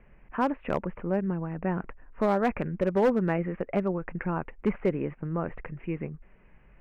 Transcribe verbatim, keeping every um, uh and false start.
Hardest job was to learn my way about, for I reckon that of all the mazes that ever were contrived, this city is the most confusing.